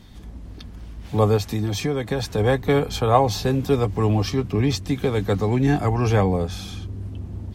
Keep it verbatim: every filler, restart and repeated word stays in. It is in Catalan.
La destinació d'aquesta beca serà el Centre de Promoció Turística de Catalunya a Brussel·les.